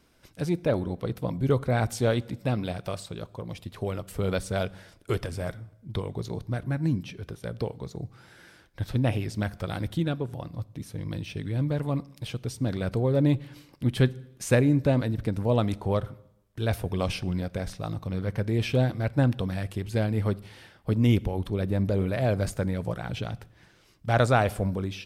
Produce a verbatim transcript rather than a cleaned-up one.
Ez itt Európa, itt van bürokrácia, itt, itt nem lehet az, hogy akkor most így holnap fölveszel ötezer dolgozót, mert, mert nincs ötezer dolgozó. Tehát, hogy nehéz megtalálni. Kínában van, ott iszonyú mennyiségű ember van, és ott ezt meg lehet oldani. Úgyhogy szerintem egyébként valamikor le fog lassulni a Teslának a növekedése, mert nem tudom elképzelni, hogy, hogy népautó legyen belőle, elveszteni a varázsát. Bár az iPhone-ból is